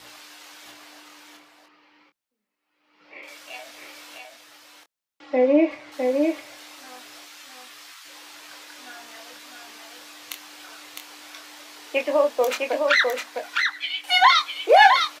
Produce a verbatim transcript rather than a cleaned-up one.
Ready? Ready? You have to hold close. You have to hold close.